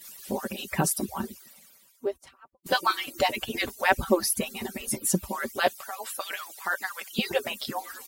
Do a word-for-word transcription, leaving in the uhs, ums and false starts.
for a custom one. With top-of-the-line dedicated web hosting and amazing support, let ProPhoto partner with you to make your